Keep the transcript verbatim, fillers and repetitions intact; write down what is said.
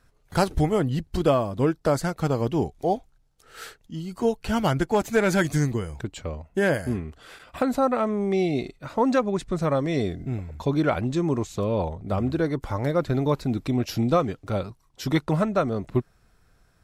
가서 보면 이쁘다, 넓다 생각하다가도 어? 이렇게 하면 안 될 것 같은데라는 생각이 드는 거예요. 그렇죠. 예. 음. 한 사람이 혼자 보고 싶은 사람이 음. 거기를 앉음으로써 남들에게 방해가 되는 것 같은 느낌을 준다면, 그러니까 주게끔 한다면 볼